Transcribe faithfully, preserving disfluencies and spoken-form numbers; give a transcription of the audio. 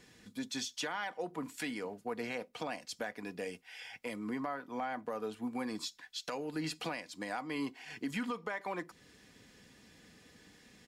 this giant open field where they had plants back in the day. And me and my line brothers, we went and stole these plants, man. I mean, if you look back on it,